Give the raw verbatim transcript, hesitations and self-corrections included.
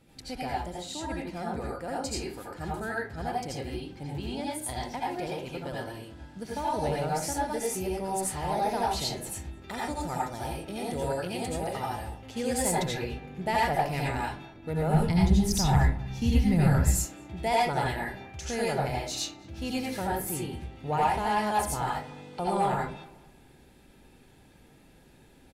Chica is sure to become your go-to for comfort, connectivity, convenience, and everyday capability. The following are some of this vehicle's highlighted options: Apple CarPlay and or Android Auto, keyless entry, backup camera, remote engine start, heated mirrors, bed liner, trailer hitch, heated front seat, Wi-Fi hotspot, alarm.